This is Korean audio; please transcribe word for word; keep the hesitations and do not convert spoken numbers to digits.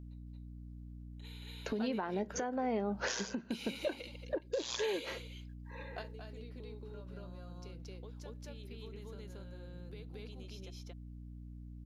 돈이 아니, 많았잖아요. 아니, 아니 그리고, 그리고 그러면 이제, 이제 어차피 일본에서는 외국인이시잖아요.